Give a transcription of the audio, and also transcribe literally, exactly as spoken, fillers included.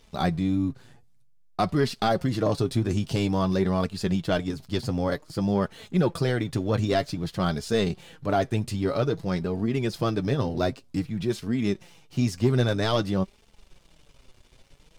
I do. I appreciate, I appreciate also too that he came on later on, like you said, he tried to give give some more some more you know clarity to what he actually was trying to say. But I think to your other point though, reading is fundamental. Like if you just read it, he's giving an analogy on